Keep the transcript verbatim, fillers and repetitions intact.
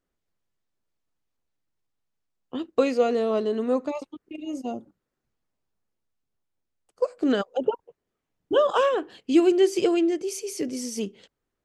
Ah, pois olha, olha, no meu caso vou ter azar. Claro que não. Então não, ah, e eu ainda eu ainda disse isso, eu disse assim